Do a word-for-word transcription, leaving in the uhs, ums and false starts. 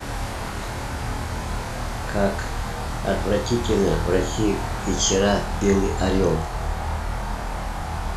Как отвратительно в России вечера Белый орел.